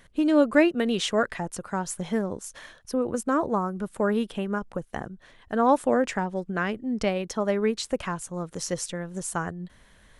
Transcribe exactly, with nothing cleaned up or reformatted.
He knew a great many shortcuts across the hills, so it was not long before he came up with them, and all four traveled night and day till they reached the castle of the Sister of the Sun.